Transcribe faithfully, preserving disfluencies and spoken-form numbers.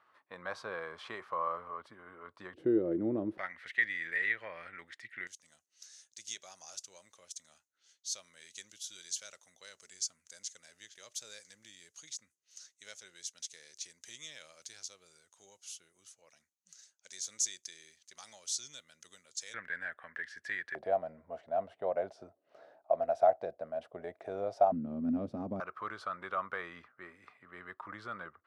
en masse chefer og direktører i nogle omfang, forskellige lagre og logistikløsninger. Det giver bare meget store omkostninger, som igen betyder, at det er svært at konkurrere på det, som danskerne er virkelig optaget af, nemlig prisen. I hvert fald, hvis man skal tjene penge, og det har så været Coops udfordring. Og det er sådan set det er mange år siden, at man begyndte at tale om den her kompleksitet. Det har man måske nærmest gjort altid. Og man har sagt, at man skulle lægge kæder sammen, og man har også arbejdet på det sådan lidt om bag i, ved, ved, ved kulisserne